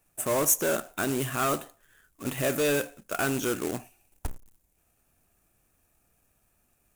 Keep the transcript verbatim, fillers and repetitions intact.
Forster, Annie Hart und Heather D'Angelo.